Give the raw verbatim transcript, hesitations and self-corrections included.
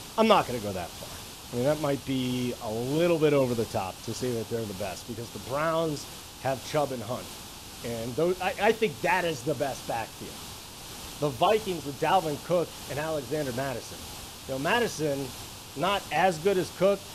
I'm not going to go that far. I mean, that might be a little bit over the top to say that they're the best, because the Browns have Chubb and Hunt. And those, I, I think that is the best backfield. The Vikings with Dalvin Cook and Alexander Mattison. You know, Mattison, not as good as Cook,